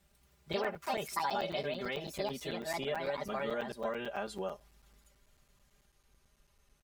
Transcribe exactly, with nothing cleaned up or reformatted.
They were replaced by Eddie Gray, Timmy Two, Sia, Red Magura departed as well.